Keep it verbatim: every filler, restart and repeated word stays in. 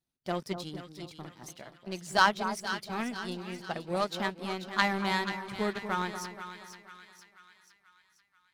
Delta G ketone ester, an exogenous ketone being used by world champion, Ironman, Tour de France,